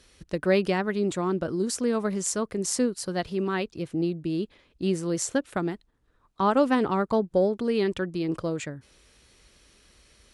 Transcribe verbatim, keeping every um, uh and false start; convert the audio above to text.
the grey gabardine drawn but loosely over his silken suit so that he might, if need be, easily slip from it, Otto van Arkel boldly entered the enclosure.